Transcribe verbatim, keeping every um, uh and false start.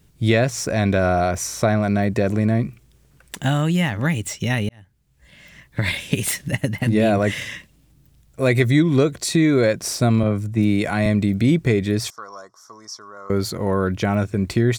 Yes, and uh, Silent Night, Deadly Night. Oh yeah, right. Yeah, yeah. Right. that, that yeah, mean... like like if you look too at some of the I M D B pages for like Felissa Rose or Jonathan Tier's